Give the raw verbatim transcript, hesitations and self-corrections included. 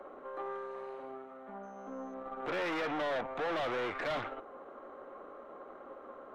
Pre jedno pola veka